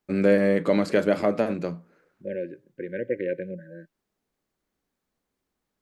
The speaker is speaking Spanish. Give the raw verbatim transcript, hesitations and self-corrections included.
¿Dónde, cómo es que has viajado tanto? Bueno, yo- primero porque ya tengo una edad.